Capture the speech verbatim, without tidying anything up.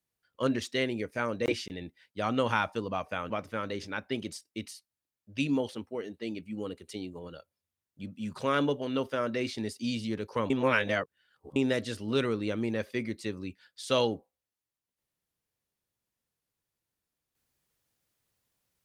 understanding your foundation. And y'all know how I feel about found about the foundation. I think it's it's the most important thing if you want to continue going up. You you climb up on no foundation, it's easier to crumble. In line that I mean that just literally, I mean that figuratively. So